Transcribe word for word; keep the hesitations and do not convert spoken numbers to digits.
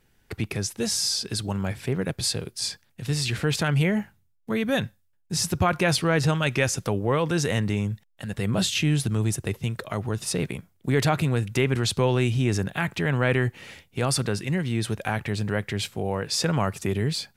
because this is one of my favorite episodes. If this is your first time here, where you been? This is the podcast where I tell my guests that the world is ending and that they must choose the movies that they think are worth saving. We are talking with David Rispoli. He is an actor and writer. He also does interviews with actors and directors for Cinemark Theaters.